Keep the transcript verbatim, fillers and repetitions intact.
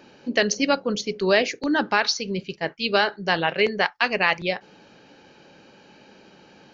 intensiva constitueix una part significativa de la renda agrària.